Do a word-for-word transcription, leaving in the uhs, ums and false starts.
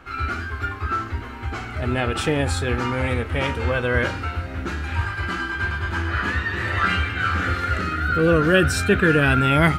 I didn't have a chance to remove any of the paint to weather it. The little red sticker down there